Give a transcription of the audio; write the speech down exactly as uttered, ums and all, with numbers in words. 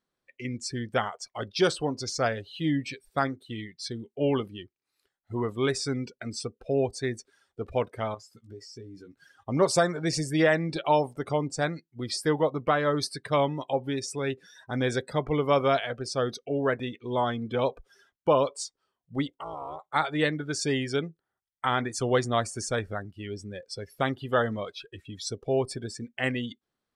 into that, I just want to say a huge thank you to all of you who have listened and supported the podcast this season. I'm not saying that this is the end of the content. We've still got the Bayos to come, obviously, and there's a couple of other episodes already lined up, but we are at the end of the season, and it's always nice to say thank you, isn't it? So thank you very much if you've supported us in any